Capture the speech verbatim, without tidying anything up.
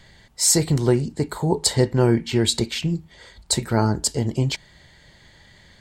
Secondly, the court had no jurisdiction to grant an injunction.